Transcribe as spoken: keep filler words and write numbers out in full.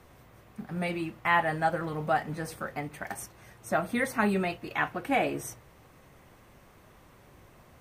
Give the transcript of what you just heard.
maybe add another little button just for interest. So here's how you make the appliques.